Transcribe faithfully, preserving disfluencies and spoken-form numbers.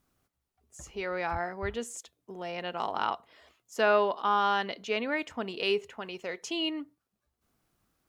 here we are. We're just laying it all out. So on January twenty-eighth, twenty thirteen,